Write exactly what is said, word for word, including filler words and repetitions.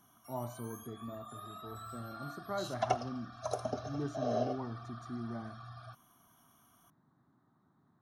also a big Matt the Hoople fan. I'm surprised I haven't listened more to T-Rack.